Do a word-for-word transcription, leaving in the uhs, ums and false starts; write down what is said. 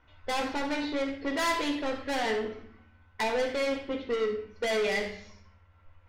The formation could not be confirmed and later withdrew spurious.